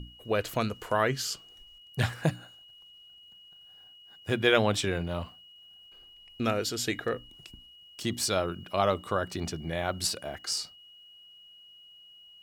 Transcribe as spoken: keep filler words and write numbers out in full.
where to find the price. They don't want you to know. No, it's a secret. Keeps uh, auto-correcting to Nabs X.